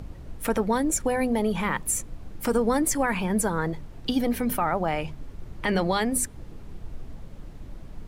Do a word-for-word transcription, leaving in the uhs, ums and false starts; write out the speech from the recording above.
For the ones wearing many hats. For the ones who are hands-on, even from far away. And the ones